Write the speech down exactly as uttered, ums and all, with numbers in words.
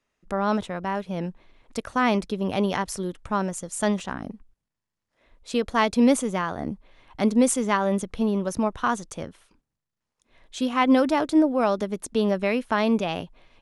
barometer about him, declined giving any absolute promise of sunshine. She applied to Missus Allen, and Missus Allen's opinion was more positive. She had no doubt in the world of its being a very fine day,